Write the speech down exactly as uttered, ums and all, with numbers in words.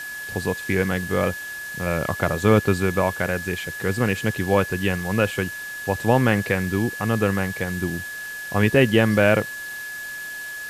hozott filmekből, akár az öltözőbe, akár edzések közben, és neki volt egy ilyen mondás, hogy what one man can do, another man can do. Amit egy ember